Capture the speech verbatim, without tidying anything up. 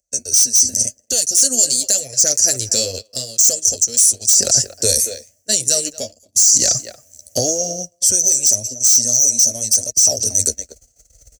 人的事情、欸、对，可是如果你一旦往下看，你的呃胸口就会缩起来，对对，那你这样就不好呼吸啊。哦，所以会影响呼吸，然后会影响到你整个泡的那个那个。